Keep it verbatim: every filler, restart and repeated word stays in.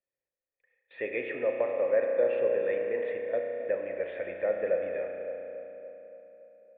Segueix una porta oberta sobre la immensitat i la universalitat de la vida.